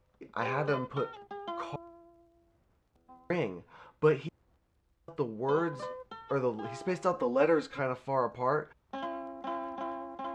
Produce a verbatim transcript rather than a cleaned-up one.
I had him put ring, but he the words or the he spaced out the letters kind of far apart.